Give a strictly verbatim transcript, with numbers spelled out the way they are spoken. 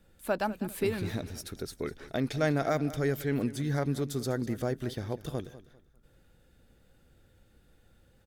verdammten Film. Ja, das tut es wohl. Ein kleiner Abenteuerfilm und Sie haben sozusagen die weibliche Hauptrolle.